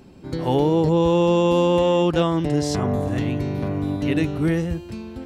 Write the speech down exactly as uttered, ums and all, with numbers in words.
Hold on to something, get a grip.